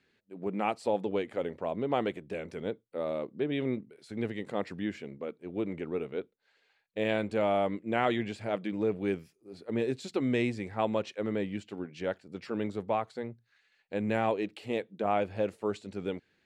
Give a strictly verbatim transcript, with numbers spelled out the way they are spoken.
It would not solve the weight cutting problem. It might make a dent in it, uh, maybe even significant contribution, but it wouldn't get rid of it. And um, now you just have to live with, I mean, it's just amazing how much M M A used to reject the trimmings of boxing. And now it can't dive headfirst into them.